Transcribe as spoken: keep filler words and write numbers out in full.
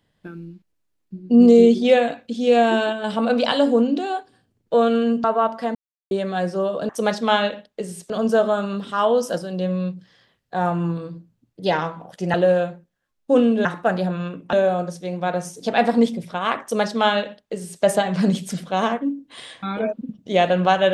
Ähm, Nee, hier, hier haben irgendwie alle Hunde und war überhaupt kein Problem. Also, und so manchmal ist es in unserem Haus, also in dem, ähm, ja, auch die alle Hunde, Nachbarn, die haben alle und deswegen war das, ich habe einfach nicht gefragt. So manchmal ist es besser, einfach nicht zu fragen. Und, ja, dann war da